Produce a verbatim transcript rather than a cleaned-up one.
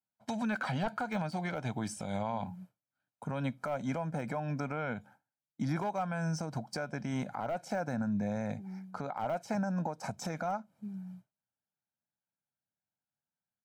부분에 간략하게만 소개가 되고 있어요. 음. 그러니까 이런 배경들을 읽어가면서 독자들이 알아채야 되는데 음. 그 알아채는 것 자체가 음.